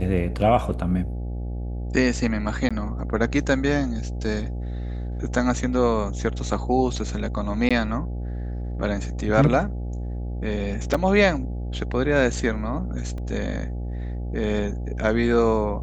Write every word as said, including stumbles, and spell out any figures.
de trabajo también. Sí, sí, me imagino. Por aquí también este, están haciendo ciertos ajustes en la economía, ¿no? Para Ujú. incentivarla. Eh, estamos bien, se podría decir, ¿no? Este, eh, ha habido